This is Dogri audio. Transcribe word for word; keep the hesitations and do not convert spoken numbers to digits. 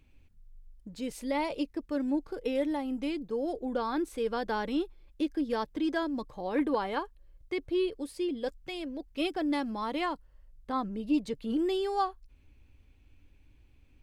जिसलै इक प्रमुख एयरलाइन दे दो उड़ान सेवादारें इक यात्री दा मखौल डुआया ते फ्ही उस्सी लत्तें मुक्कें कन्नै मारेआ तां मिगी जकीन नेईं होआ।